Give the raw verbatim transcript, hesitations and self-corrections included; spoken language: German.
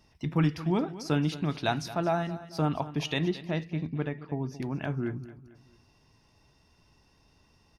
Die Politur soll nicht nur Glanz verleihen, sondern auch Beständigkeit gegenüber der Korrosion erhöhen.